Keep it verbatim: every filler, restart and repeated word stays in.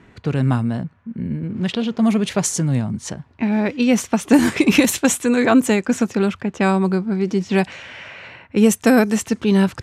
które mamy. Myślę, że to może być fascynujące. I jest, fascynu- jest fascynujące. Jako socjolożka ciała mogę powiedzieć, że jest to dyscyplina, w